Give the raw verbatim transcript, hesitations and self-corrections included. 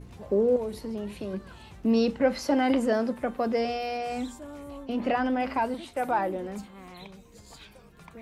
cursos, enfim, me profissionalizando para poder entrar no mercado de trabalho, né?